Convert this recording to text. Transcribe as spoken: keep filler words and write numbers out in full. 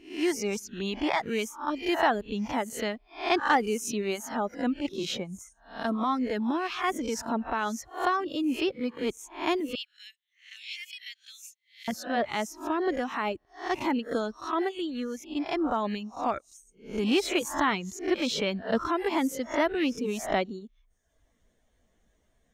users may be at risk of developing cancer and other serious health complications. Among the more hazardous compounds found in vape liquids and vapor are heavy metals, as well as formaldehyde, a chemical commonly used in embalming corpses. The New Straits Times commissioned a comprehensive laboratory study